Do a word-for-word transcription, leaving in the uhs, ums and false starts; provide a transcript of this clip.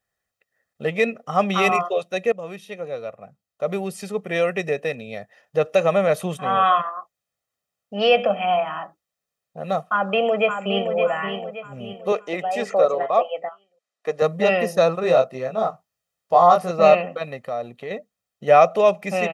लेकिन हम ये नहीं हाँ सोचते कि भविष्य का क्या करना है, कभी उस चीज को प्रायोरिटी देते नहीं है जब तक हमें महसूस नहीं होता। हाँ, ये तो है यार। है ना। अभी मुझे अभी फील मुझे हो रहा फील है मुझे हम्म, फील तो एक वही चीज करो सोचना आप चाहिए था। कि जब भी आपकी हम्म। सैलरी आती है ना, पांच हजार हम्म। रुपए निकाल के या तो आप किसी हम्म।